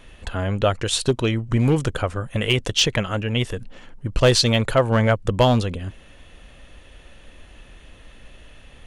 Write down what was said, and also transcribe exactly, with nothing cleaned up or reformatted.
Time, Doctor Stukely removed the cover and ate the chicken underneath it, replacing and covering up the bones again.